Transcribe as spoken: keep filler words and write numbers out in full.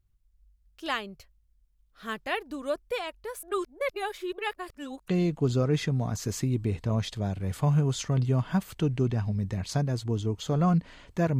کلاینت: হাঁটার দূরত্বে একটা سنوده یا شیبر قتلو. گزارش مؤسسه بهداشت و رفاه استرالیا هفت و دو دهم درصد از بزرگسالان در